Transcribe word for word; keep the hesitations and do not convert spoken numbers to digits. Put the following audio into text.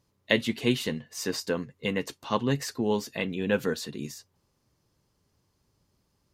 education system in its public schools and universities.